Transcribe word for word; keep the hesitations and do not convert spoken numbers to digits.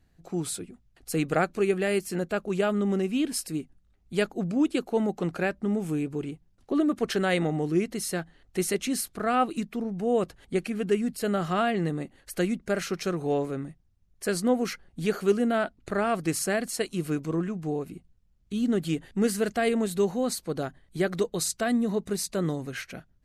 спокусою. Цей брак проявляється не так у явному невірстві, як у будь-якому конкретному виборі. Коли ми починаємо молитися, тисячі справ і турбот, які видаються нагальними, стають першочерговими. Це знову ж є хвилина правди серця і вибору любові. Іноді ми звертаємось до Господа, як до останнього пристановища.